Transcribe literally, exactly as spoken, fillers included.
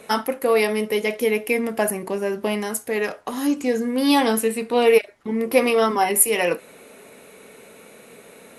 Ah, porque obviamente ella quiere que me pasen cosas buenas, pero, ay, Dios mío, no sé si podría mm, que mi mamá hiciera lo